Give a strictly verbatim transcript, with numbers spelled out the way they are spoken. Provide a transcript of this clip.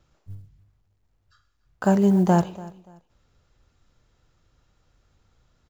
календарь